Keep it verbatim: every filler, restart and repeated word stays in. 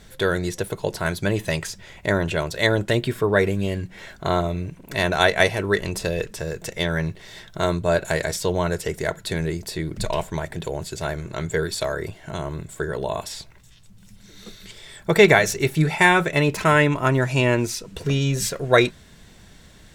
during these difficult times. Many thanks, Aaron Jones. Aaron, thank you for writing in. Um, and I, I had written to to, to Aaron, um, but I, I still wanted to take the opportunity to to offer my condolences. I'm I'm very sorry um, for your loss. Okay, guys, if you have any time on your hands, please write